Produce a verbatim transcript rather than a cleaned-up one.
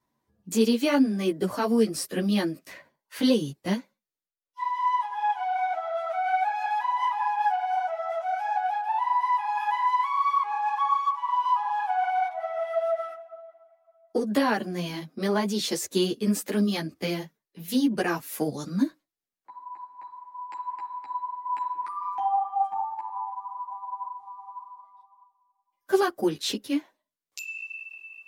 Деревянный духовой инструмент флейта. Ударные мелодические инструменты вибрафон. Колокольчики.